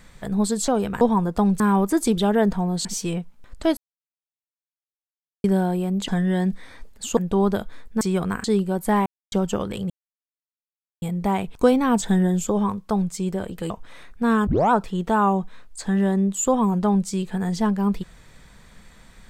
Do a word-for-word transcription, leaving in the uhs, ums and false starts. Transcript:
人，或是就也蛮说谎的动机。那我自己比较认同的是些对的研究成人说很多的，那有哪是一个在一九九零年代归纳成人说谎动机的一个。那我有提到成人说谎的动机可能像刚提